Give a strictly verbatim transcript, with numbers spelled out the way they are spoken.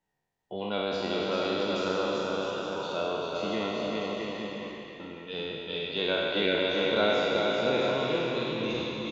Una vez que yo estaba instalado acostado en el sillón, eh, me llega llega mi casa